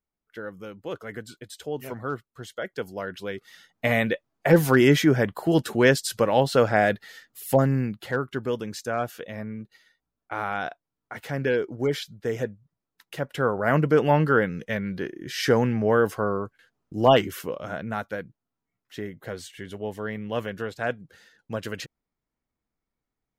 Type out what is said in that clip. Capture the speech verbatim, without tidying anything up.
of the book. Like it's, it's told yeah. from her perspective largely. And every issue had cool twists, but also had fun character building stuff. And uh, I kind of wish they had kept her around a bit longer and, and shown more of her life. Uh, not that she, because she's a Wolverine love interest, had much of a